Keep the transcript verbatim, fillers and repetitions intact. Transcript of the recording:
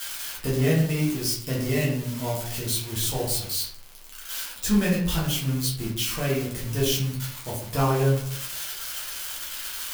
that the enemy is at the end of his resources. Too many punishments betray a condition of dire